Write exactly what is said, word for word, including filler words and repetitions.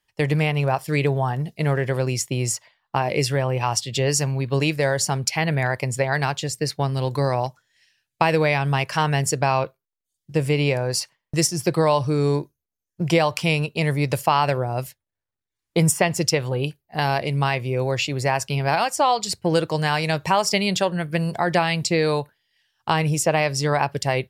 They're demanding about three to one in order to release these uh, Israeli hostages. And we believe there are some ten Americans there, not just this one little girl. By the way, on my comments about the videos, this is the girl who Gayle King interviewed the father of, insensitively, uh, in my view, where she was asking him about, oh, it's all just political now. You know, Palestinian children have been are dying too. Uh, and he said, I have zero appetite